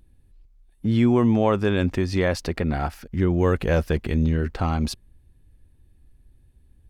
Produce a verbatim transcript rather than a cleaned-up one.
You were more than enthusiastic enough. Your work ethic and your times